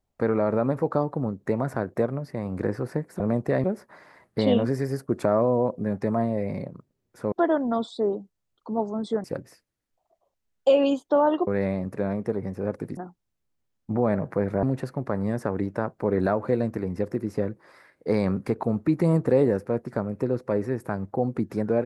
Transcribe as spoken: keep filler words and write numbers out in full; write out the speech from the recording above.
pero la verdad me he enfocado como en temas alternos y en ingresos extra. Realmente hay cosas, eh, no Sí, sé si has escuchado de un tema de pero no sé cómo funciona. sociales, He visto algo. sobre entrenar inteligencias artificiales. No. Bueno, pues realmente muchas compañías ahorita, por el auge de la inteligencia artificial, em, que compiten entre ellas, prácticamente los países están compitiendo